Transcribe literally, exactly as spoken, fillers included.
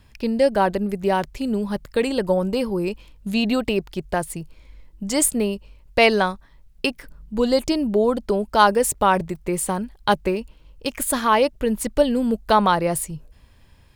Kindergarten ਵਿਦਿਆਰਥੀ ਨੂੰ ਹੱਥਕੜੀ ਲਗਾਉਂਦੇ ਹੋਏ ਵੀਡੀਓ ਟੇਪ ਕੀਤਾ ਸੀ, ਜਿਸ ਨੇ ਪਹਿਲਾਂ ਇੱਕ ਬੁਲੇਟਿਨ ਬੋਰਡ ਤੋਂ ਕਾਗਜ਼ ਪਾੜ ਦਿੱਤੇ ਸਨ ਅਤੇ ਇੱਕ ਸਹਾਇਕ ਪ੍ਰਿੰਸੀਪਲ ਨੂੰ ਮੁੱਕਾ ਮਾਰਿਆ ਸੀ।